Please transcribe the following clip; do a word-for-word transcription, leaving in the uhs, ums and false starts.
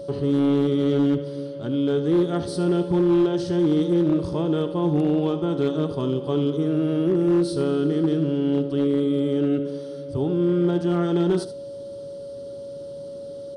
الذي أحسن كل شيء خلقه وبدأ خلق الإنسان من طين ثم جعل نسله